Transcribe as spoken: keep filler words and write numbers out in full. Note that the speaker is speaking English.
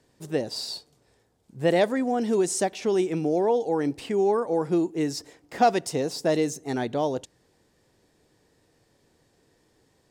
this, that everyone who is sexually immoral or impure or who is covetous, that is, an idolater,